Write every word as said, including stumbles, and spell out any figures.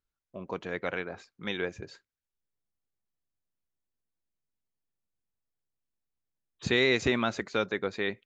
un coche de carreras, mil veces. Sí, sí, más exótico, sí.